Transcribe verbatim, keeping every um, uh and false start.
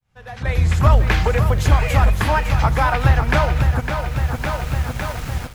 That lays slow, but if a chump try to front, I gotta let him know.